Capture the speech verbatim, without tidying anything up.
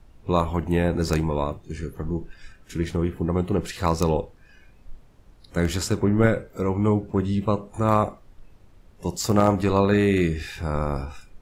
byla hodně nezajímavá, protože opravdu příliš nových fundamentů nepřicházelo. Takže se pojďme rovnou podívat na to, co nám dělali